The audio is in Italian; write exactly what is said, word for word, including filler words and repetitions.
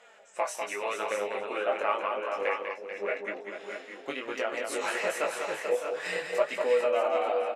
fastidiosa, però pure la trama non dura più, quindi l'ultima mezz'ora è stata un po' faticosa da,